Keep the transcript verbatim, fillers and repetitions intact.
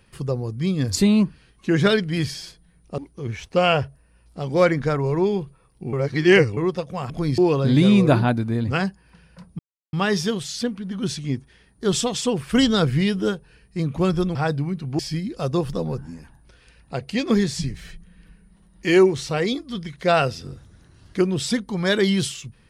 da modinha. Sim. Que eu já lhe disse, está agora em Caruaru, o Caruaru está com a conhecida lá em linda Caruaru, a rádio dele. Né? Mas eu sempre digo o seguinte, eu só sofri na vida enquanto eu não rádio muito bom, Adolfo da Modinha. Aqui no Recife, eu saindo de casa, que eu não sei como era isso,